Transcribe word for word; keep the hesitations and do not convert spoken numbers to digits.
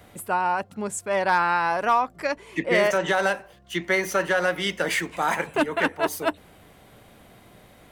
Questa atmosfera rock. Ci pensa eh, già la, ci pensa già la vita a sciuparti, io che posso